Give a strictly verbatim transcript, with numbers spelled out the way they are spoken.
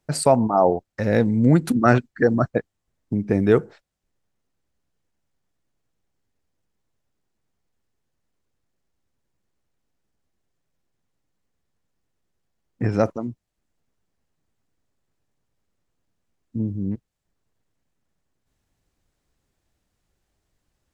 É só mal, é muito mais do que mais, entendeu? Exatamente. Uhum.